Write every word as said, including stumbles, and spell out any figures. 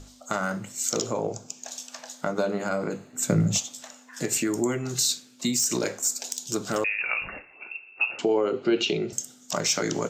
and fill hole, and then you have it finished. If you wouldn't deselect the parallel for bridging, I'll show you what.